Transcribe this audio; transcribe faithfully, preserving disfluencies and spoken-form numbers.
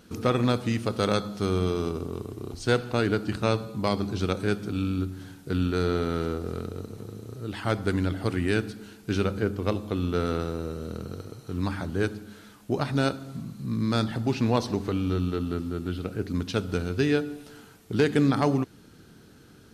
اضطرنا في فترات سابقة إلى اتخاذ بعض الإجراءات الحادة من الحريات، إجراءات غلق المحلات، وإحنا ما نحبوش نواصلوا في الإجراءات المتشدة هذه، لكن نعولوا